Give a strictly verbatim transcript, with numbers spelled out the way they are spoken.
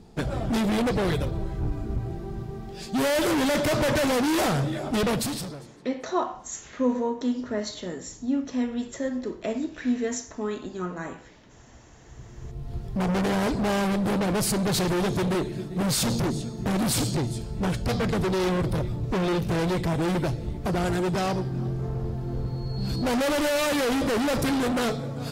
നീ വീണുപോയത്. ഏത് വിലക്കപ്പെട്ടതല്ല നീ ഭക്ഷിച്ചത്. A thought-provoking questions. You can return to any previous point in your life. നമ്മുടെ ആത്മാവിന്റെ മനസ്സിന്റെ ശരീരത്തിന്റെ വിശുദ്ധി പരിശുദ്ധി നഷ്ടപ്പെട്ടതിനെ ഓർത്ത് ഉള്ളിൽ തേങ്ങി കരയുക. അതാണ് അനുതാപം. നല്ലവരായ ഈ ദൈവത്തിൽ നിന്ന്